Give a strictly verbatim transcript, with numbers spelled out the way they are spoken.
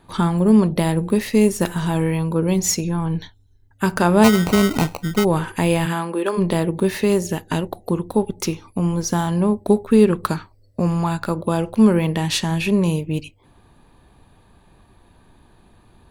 kuhangura omudaara gw'efeeza aha rurengo rw'ensi yoona. Akabari then okuguha ayahangwire omudaara gw'efeeza arikuguruka obuti omu muzaano gw'okwiruka omu mwaka gwa rukumi rwenda nshanju n'ebiri.